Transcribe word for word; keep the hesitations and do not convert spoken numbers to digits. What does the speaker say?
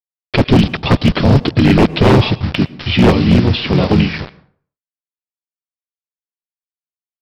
Catholique pratiquante, elle est l'auteure de plusieurs livres sur la religion.